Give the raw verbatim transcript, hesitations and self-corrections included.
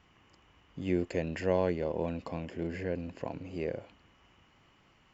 you can draw your own conclusion from here